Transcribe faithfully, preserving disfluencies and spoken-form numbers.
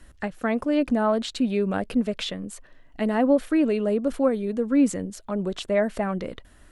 I frankly acknowledge to you my convictions, and I will freely lay before you the reasons on which they are founded.